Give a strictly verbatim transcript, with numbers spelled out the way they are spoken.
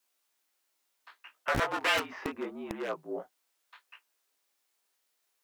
Anabụba ise ga-enye iri abụọ.